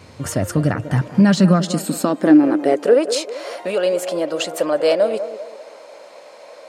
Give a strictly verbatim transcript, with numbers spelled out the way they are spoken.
Svetskog rata. Naše gošće su sopran Ana Petrović, violinistkinja Dušica Mladenović,